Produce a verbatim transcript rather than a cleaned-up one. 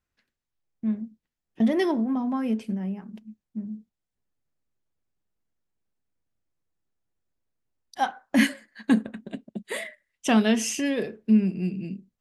嗯，反正那个无毛猫也挺难养的。嗯。啊，长得是，嗯嗯嗯。